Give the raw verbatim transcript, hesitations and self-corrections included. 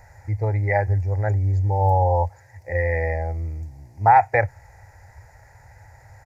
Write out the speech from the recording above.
editoria del giornalismo, eh, ma per